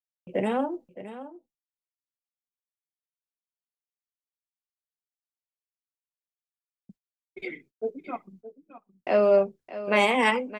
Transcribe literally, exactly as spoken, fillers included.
tụi nó tụi nó ừ mà hả